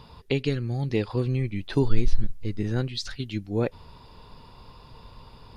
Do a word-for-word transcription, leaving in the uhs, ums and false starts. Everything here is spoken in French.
Également des revenus du tourisme et des industries du bois.